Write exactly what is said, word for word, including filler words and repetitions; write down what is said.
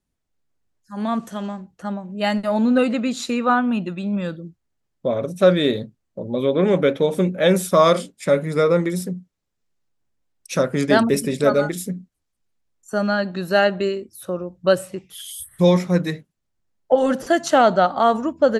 Tamam tamam tamam. Yani onun öyle bir şeyi var mıydı bilmiyordum. Vardı tabii. Olmaz olur mu? Beethoven en sağır şarkıcılardan birisi. Şarkıcı değil, Tamam bestecilerden sana, birisi. sana güzel bir soru, basit. Sor hadi. Orta Çağ'da Avrupa'da